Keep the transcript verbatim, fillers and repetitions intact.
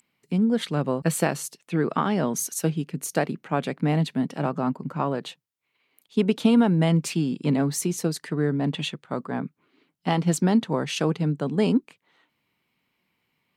English level assessed through I E L T S so he could study project management at Algonquin College. He became a mentee in OCISO's career mentorship program, and his mentor showed him the link